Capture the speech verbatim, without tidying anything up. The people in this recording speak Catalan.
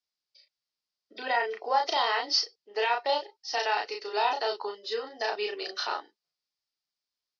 Durant quatre anys, Draper serà titular del conjunt de Birmingham.